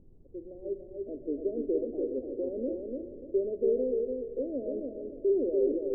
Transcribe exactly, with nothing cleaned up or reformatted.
recognized and presented as reformist, innovator, and hero.